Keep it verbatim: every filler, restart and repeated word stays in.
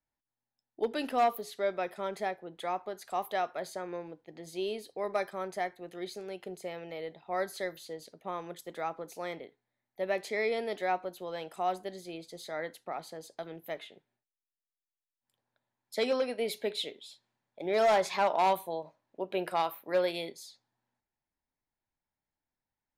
Whooping cough is spread by contact with droplets coughed out by someone with the disease or by contact with recently contaminated hard surfaces upon which the droplets landed. The bacteria in the droplets will then cause the disease to start its process of infection. Take a look at these pictures and realize how awful whooping cough really is.